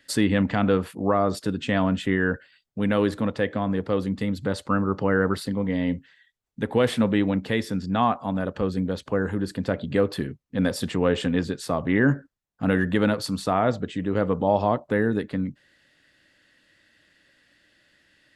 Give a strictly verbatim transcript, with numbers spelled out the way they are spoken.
see him kind of rise to the challenge here. We know he's going to take on the opposing team's best perimeter player every single game. The question will be, when Cason's not on that opposing best player, who does Kentucky go to in that situation? Is it Sahvir? I know you're giving up some size, but you do have a ball hawk there that can